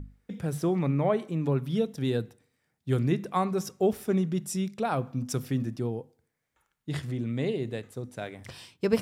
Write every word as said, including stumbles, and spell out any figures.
die Person, die neu involviert wird, ja nicht an das offene Beziehung glaubt und so findet, ja, ich will mehr, dort sozusagen. Ja, aber ich